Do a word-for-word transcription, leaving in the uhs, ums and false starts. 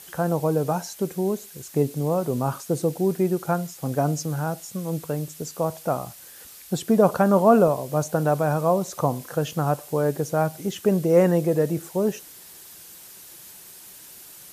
keine Rolle, was du tust. Es gilt nur, du machst es so gut wie du kannst, von ganzem Herzen und bringst es Gott dar. Es spielt auch keine Rolle, was dann dabei herauskommt. Krishna hat vorher gesagt, ich bin derjenige, der die Früchte